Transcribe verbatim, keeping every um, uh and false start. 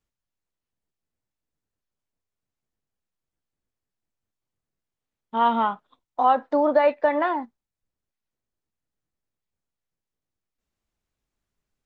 हाँ हाँ। और टूर गाइड करना है।